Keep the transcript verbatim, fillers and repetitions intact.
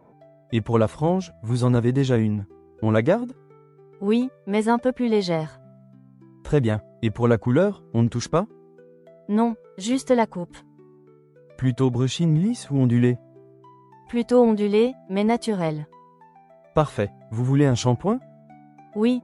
Et pour la frange, vous en avez déjà une. On la garde? Oui, mais un peu plus légère. Très bien. Et pour la couleur, on ne touche pas? Non, juste la coupe. Plutôt brushing lisse ou ondulée? Plutôt ondulée, mais naturelle. Parfait. Vous voulez un shampoing? Oui,